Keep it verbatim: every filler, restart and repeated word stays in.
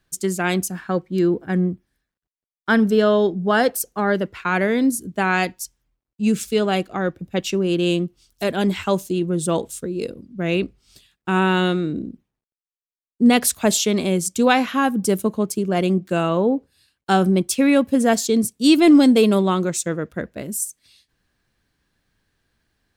It's designed to help you un- unveil what are the patterns that you feel like are perpetuating an unhealthy result for you, right? Um, next question is, do I have difficulty letting go of material possessions even when they no longer serve a purpose?